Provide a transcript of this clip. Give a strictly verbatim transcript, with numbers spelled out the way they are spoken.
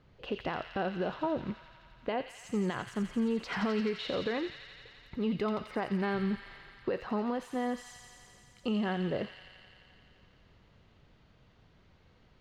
kicked out of the home. That's not something you tell your children. You don't threaten them with homelessness and